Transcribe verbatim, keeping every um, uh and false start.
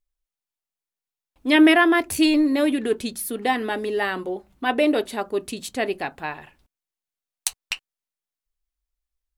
Nyamera matin ne oyudo tich Sudan ma milambo, ma bende ochako tich tarik apar.